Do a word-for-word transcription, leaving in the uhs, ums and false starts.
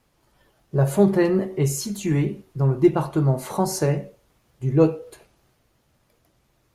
La fontaine est située dans le département français du Lot.